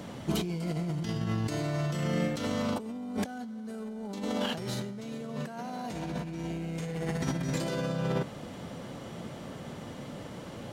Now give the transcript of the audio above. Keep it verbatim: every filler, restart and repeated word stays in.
一天，孤单的我还是没有改变。